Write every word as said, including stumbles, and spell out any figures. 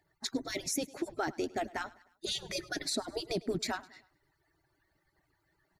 राजकुमारी से खूब बातें करता। एक दिन मनुस्वामी ने पूछा,